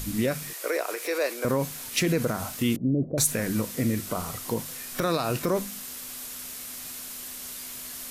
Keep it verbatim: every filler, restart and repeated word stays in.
famiglia reale che vennero celebrati nel castello e nel parco. Tra l'altro